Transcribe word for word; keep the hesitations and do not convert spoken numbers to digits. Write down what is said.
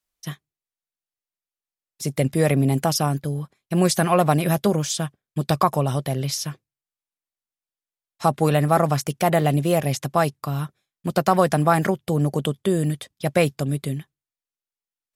Sitten pyöriminen tasaantuu ja muistan olevani yhä Turussa, mutta Kakola-hotellissa. Hapuilen varovasti kädelläni viereistä paikkaa, mutta tavoitan vain ruttuun nukutut tyynyt ja peittomytyn.